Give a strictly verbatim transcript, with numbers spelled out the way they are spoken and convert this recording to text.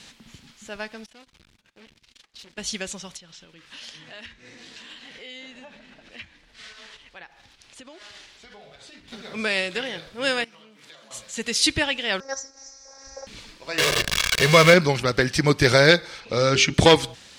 Ça va comme ça ? Oui. Je ne sais pas s'il va s'en sortir, c'est horrible. Euh, et... Voilà. C'est bon ? C'est bon, merci. Mais de rien. Ouais, ouais. C'était super agréable. Merci. Et moi-même, donc je m'appelle Timothée Ray, euh, je suis prof